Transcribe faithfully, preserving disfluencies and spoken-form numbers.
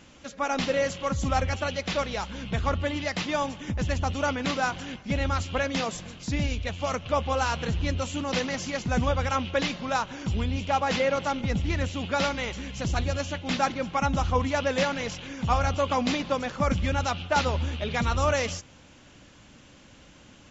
Para Andrés por su larga trayectoria. Mejor peli de acción, es de estatura menuda. Tiene más premios, sí, que Ford Coppola. trescientos uno de Messi es la nueva gran película. Willy Caballero también tiene sus galones. Se salió de secundario emparando a Jauría de Leones. Ahora toca un mito, mejor guión adaptado. El ganador es...